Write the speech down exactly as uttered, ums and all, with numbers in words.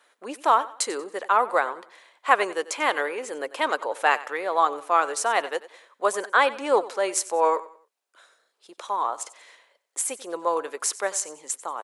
We thought, too, that our ground, having the tanneries and the chemical factory along the farther side of it, was an ideal place for—" He paused, seeking a mode of expressing his thought.